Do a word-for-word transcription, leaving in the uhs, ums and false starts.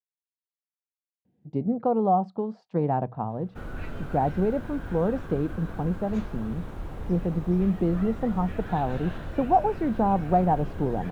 Didn't go to law school straight out of college. He graduated from Florida State in twenty seventeen with a degree in business and hospitality. So what was your job right out of school, Emma?